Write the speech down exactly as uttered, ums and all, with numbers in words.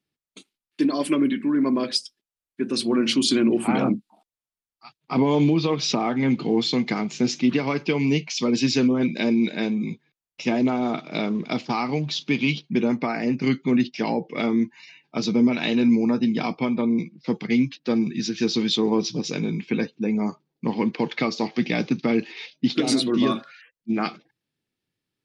den Aufnahmen, die du immer machst, wird das wohl ein Schuss in den Ofen ja. werden. Aber man muss auch sagen, im Großen und Ganzen, es geht ja heute um nichts, weil es ist ja nur ein, ein, ein kleiner ähm, Erfahrungsbericht mit ein paar Eindrücken und ich glaube, ähm, also wenn man einen Monat in Japan dann verbringt, dann ist es ja sowieso was, was einen vielleicht länger noch im Podcast auch begleitet, weil ich garantiere, na,